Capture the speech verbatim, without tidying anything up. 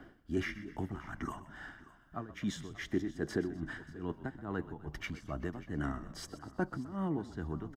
ještě ovládlo. Ale číslo čtyřicet sedm bylo tak daleko od čísla devatenáct a tak málo se ho dotklo.